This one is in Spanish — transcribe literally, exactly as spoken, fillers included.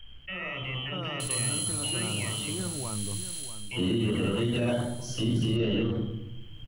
Ah, Torneo Internacional. ¿Siguen jugando? Sí, yo creo que ya, sí, sí, ellos